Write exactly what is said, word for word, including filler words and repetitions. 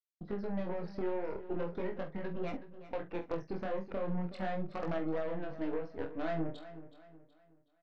Ese es un negocio y lo quieres hacer bien, porque pues tú sabes que hay mucha informalidad en los negocios, ¿no? Hay mucha